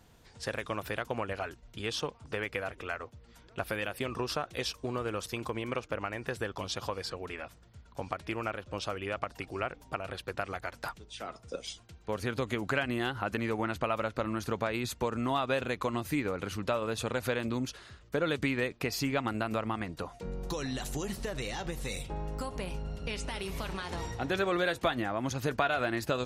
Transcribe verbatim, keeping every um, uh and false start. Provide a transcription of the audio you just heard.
se reconocerá como legal, y eso debe quedar claro. La Federación Rusa es uno de los cinco miembros permanentes del Consejo de Seguridad. Compartir una responsabilidad particular para respetar la Carta. Por cierto que Ucrania ha tenido buenas palabras para nuestro país por no haber reconocido el resultado de esos referéndums, pero le pide que siga mandando armamento. Con la fuerza de A B C. COPE. Estar informado. Antes de volver a España, vamos a hacer parada en Estados